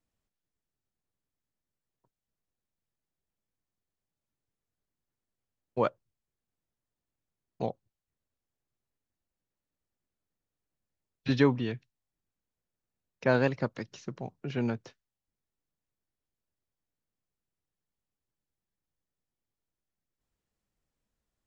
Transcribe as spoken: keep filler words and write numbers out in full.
Ouais. Bon, j'ai déjà oublié. Karel Capek, c'est bon, je note.